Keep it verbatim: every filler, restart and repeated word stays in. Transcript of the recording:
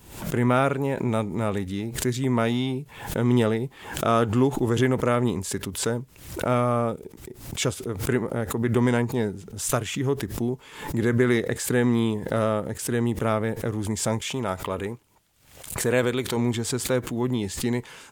primárně na, na lidi, kteří mají, měli a, dluh u veřejnoprávní instituce, a, čas, prim, jakoby dominantně staršího typu, kde byly extrémní, a, extrémní právě různý sankční náklady, které vedly k tomu, že se z té původní jistiny